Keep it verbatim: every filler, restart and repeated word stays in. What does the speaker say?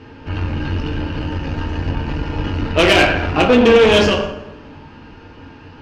Okay, I've been doing this